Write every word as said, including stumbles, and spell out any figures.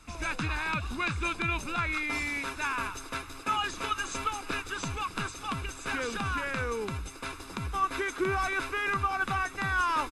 Stretching out, whistles and flags. Noise for the stomping, disrupt this fucking session. Chill, chill. Monkey crew, how you feeling right about now?